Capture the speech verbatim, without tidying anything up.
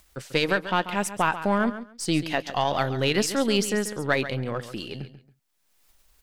your favorite podcast platform so you catch all our latest releases right in your feed.